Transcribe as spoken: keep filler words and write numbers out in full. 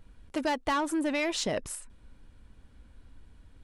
They've got thousands of airships.